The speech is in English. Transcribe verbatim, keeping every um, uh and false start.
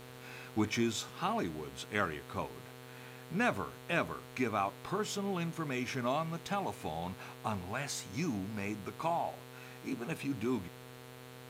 which is Hollywood's area code. Never, ever give out personal information on the telephone unless you made the call, even if you do